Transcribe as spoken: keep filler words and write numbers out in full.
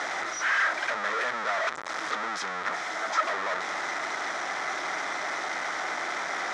and they end up losing a lot.